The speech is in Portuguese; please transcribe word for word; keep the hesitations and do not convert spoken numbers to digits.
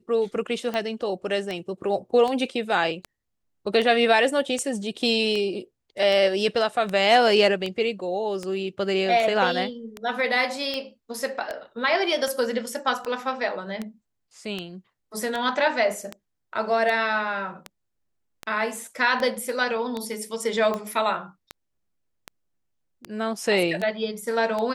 pro, pro Cristo Redentor, por exemplo? Por, por onde que vai? Porque eu já vi várias notícias de que é, ia pela favela e era bem perigoso e poderia, É, sei lá, né? tem, na verdade, você, pa- a maioria das coisas ali você passa pela favela, né? Sim. Você não atravessa. Agora, a escada de Selarón, não sei se você já ouviu falar. Não A sei. escadaria de Selarón